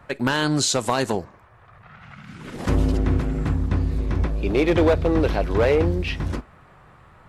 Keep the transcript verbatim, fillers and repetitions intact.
man's survival. He needed a weapon that had range